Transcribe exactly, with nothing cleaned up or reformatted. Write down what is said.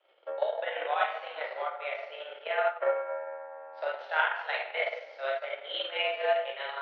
Open voicing is what we are seeing here. So it starts like this. So it's an E major in a